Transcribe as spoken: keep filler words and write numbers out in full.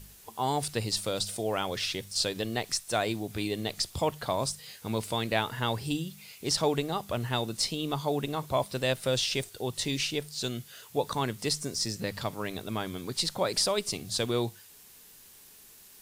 after his first four-hour shift. So the next day will be the next podcast, and we'll find out how he is holding up and how the team are holding up after their first shift or two shifts and what kind of distances they're covering at the moment, which is quite exciting. So we'll